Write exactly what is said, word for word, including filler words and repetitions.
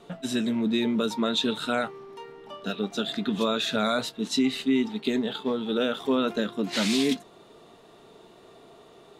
זה לימודים בזמן שלך. אתה לא צריך לקבוע שעה ספציפית וכן יכול ולא יכול, אתה יכול תמיד.